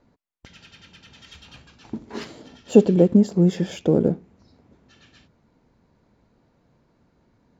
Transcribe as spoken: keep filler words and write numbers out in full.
Что ты, блядь, не слышишь, что ли?